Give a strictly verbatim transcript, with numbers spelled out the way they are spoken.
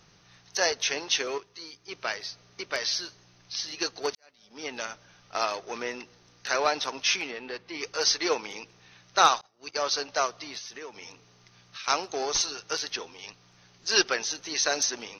在全球第一百一百四十一个国家里面呢，呃，我们台湾从去年的第二十六名大幅跃升到第十六名，韩国是二十九名，日本是第三十名，